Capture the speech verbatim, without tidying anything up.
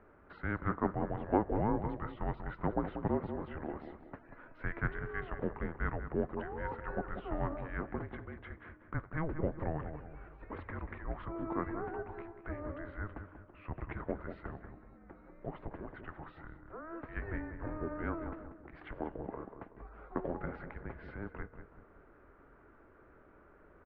Sempre acabamos magoando as pessoas que estão mais próximas de nós. Sei que é difícil compreender o ponto de vista de uma pessoa que aparentemente perdeu o controle, mas quero que ouça com carinho tudo o que tenho a dizer sobre o que aconteceu. Gosto muito de você e em nenhum momento quis te magoar. Acontece que nem sempre